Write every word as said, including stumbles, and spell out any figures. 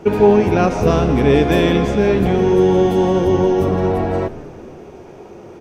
cuerpo y la sangre del Señor.